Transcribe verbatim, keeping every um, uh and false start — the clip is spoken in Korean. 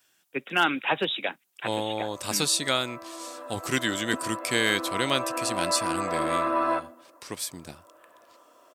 베트남 다섯 시간. 어, 다섯 시간. 어, 그래도 요즘에 그렇게 저렴한 티켓이 많지 않은데 아, 부럽습니다.